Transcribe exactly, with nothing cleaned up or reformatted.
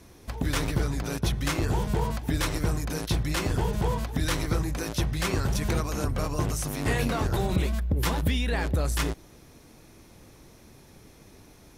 Виден гивелните чебия, виден гивелните чебия, виден гивелните чебия, че крабаден бабълта са винаги. Една комик, вирата си.